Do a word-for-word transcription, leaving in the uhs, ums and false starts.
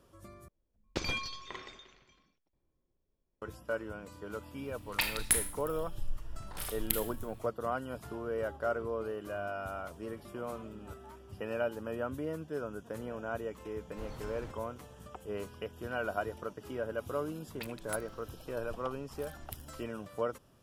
Universitario en Geología por la Universidad de Córdoba. En los últimos cuatro años estuve a cargo de la Dirección General de Medio Ambiente, donde tenía un área que tenía que ver con eh, gestionar las áreas protegidas de la provincia, y muchas áreas protegidas de la provincia tienen un fuerte